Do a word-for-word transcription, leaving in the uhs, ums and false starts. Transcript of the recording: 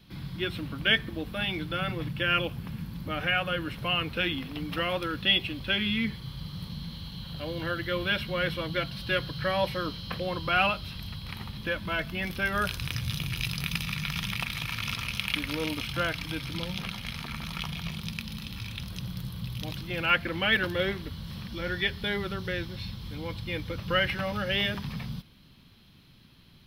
get some predictable things done with the cattle by how they respond to you. You can draw their attention to you. I want her to go this way, so I've got to step across her point of balance, step back into her. She's a little distracted at the moment. Once again, I could have made her move, but let her get through with her business. And once again, put pressure on her head.